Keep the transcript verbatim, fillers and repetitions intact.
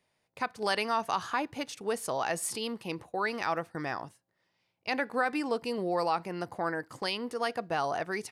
kept letting off a high-pitched whistle as steam came pouring out of her mouth. And a grubby-looking warlock in the corner clanged like a bell every